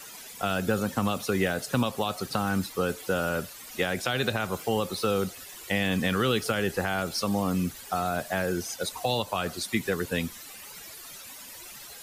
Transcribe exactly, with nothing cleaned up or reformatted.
uh, doesn't come up. So yeah, it's come up lots of times, but uh, yeah, excited to have a full episode, and and really excited to have someone uh, as as qualified to speak to everything.